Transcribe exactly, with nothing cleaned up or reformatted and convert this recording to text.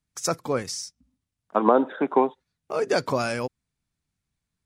קצת כועס. על מה אני צריך לכעוס? לא יודע, כועס.